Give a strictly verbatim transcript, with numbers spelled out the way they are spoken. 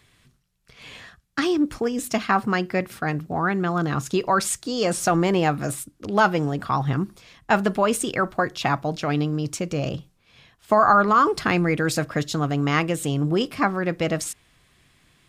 I am pleased to have my good friend Warren Milanowski, or Ski as so many of us lovingly call him, of the Boise Airport Chapel joining me today. For our longtime readers of Christian Living magazine, we covered a bit of